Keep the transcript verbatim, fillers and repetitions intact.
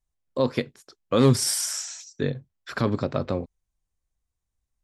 オッケーっつって、あのっすって、深々と頭を